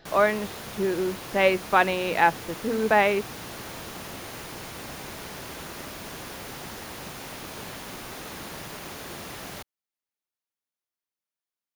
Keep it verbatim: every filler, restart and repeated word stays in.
Orange juice tastes funny after toothpaste.